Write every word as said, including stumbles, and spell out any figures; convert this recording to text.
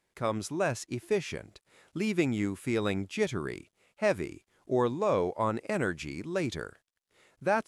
comes less efficient, leaving you feeling jittery, heavy, or low on energy later. That's